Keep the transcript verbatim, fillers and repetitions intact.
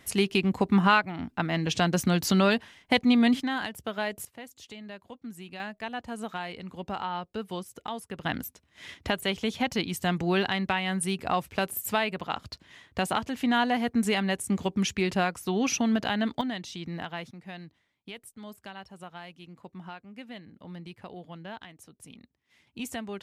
League gegen Kopenhagen. Am Ende stand es null zu null, hätten die Münchner als bereits feststehender Gruppensieger Galatasaray in Gruppe A bewusst ausgebremst. Tatsächlich hätte Istanbul einen Bayern-Sieg auf Platz zwei gebracht. Das Achtelfinale hätten sie am letzten Gruppenspieltag so schon mit einem Unentschieden erreichen können. Jetzt muss Galatasaray gegen Kopenhagen gewinnen, um in die K O-Runde einzuziehen. Istanbul